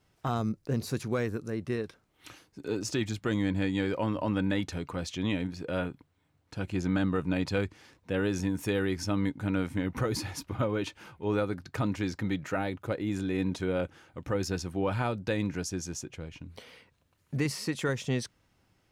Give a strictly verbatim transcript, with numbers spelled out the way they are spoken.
um, in such a way that they did. Uh, Steve, just bring you in here, you know, on, on the NATO question, you know, uh, Turkey is a member of NATO. There is, in theory, some kind of you know, process by which all the other countries can be dragged quite easily into a, a process of war. How dangerous is this situation? This situation is